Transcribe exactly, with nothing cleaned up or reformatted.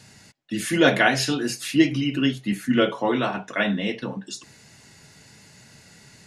Die Fühlergeißel ist viergliedrig, die Fühlerkeule hat drei Nähte und ist